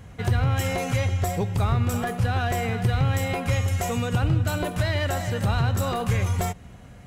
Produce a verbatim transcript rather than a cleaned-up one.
जाएंगे, हुक्काम नचाए जाएंगे, तुम लंदन पेरिस भागोगे।